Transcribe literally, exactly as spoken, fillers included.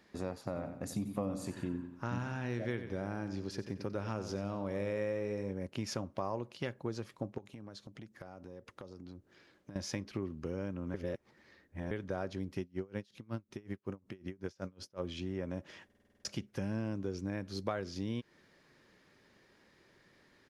essa, essa infância que, que... Ah, é verdade, você tem toda a razão. É aqui em São Paulo que a coisa ficou um pouquinho mais complicada, é por causa do, né, centro urbano, né, velho? É verdade, o interior a gente que manteve por um período essa nostalgia, né? As quitandas, né, dos barzinhos.